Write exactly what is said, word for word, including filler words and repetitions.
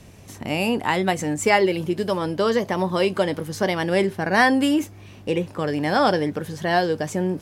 ¿Eh? Alma Esencial del Instituto Montoya. Estamos hoy con el profesor Emanuel Ferrandis. Él es coordinador del profesorado de Educación